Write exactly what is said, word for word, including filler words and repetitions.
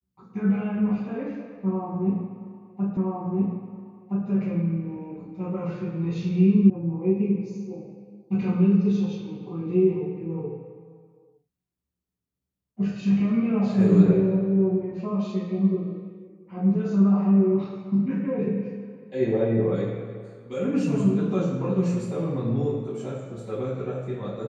كنت بقى محترف نوعا ما. حتى نوعا ما حتى كان كنت بقى في الناشئين النوادي، بس ما كملتش عشان الكلية وكده. ومعرفتش أكمل حلو عشان ده. ما ينفعش جنب الهندسة بقى حاجة. ايوه ايوه ايوه. بقى مش مش انت مش برضه مش مستقبل مضمون، انت مش عارف مستقبلك رايح فين وقتها.